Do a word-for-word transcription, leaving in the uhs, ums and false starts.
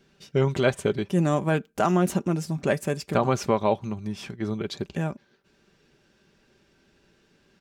Ja, und gleichzeitig. Genau, weil damals hat man das noch gleichzeitig gemacht. Damals war Rauchen noch nicht gesundheitsschädlich. Ja.